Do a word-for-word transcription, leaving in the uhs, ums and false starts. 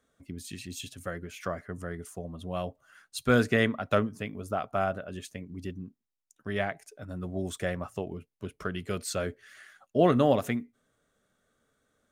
He was just, he's just a very good striker, very good form as well. Spurs game, I don't think was that bad. I just think we didn't react. And then the Wolves game, I thought was, was pretty good. So all in all, I think